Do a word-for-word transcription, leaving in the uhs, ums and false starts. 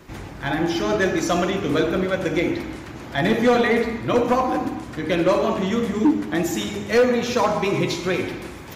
and I'm sure there'll be somebody to welcome you at the gate. And if you're late, no problem. You can log on to YouTube and see every shot being hit straight.